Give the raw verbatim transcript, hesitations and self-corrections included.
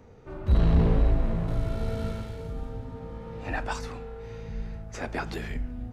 Il y en a partout. C'est à perte de vue.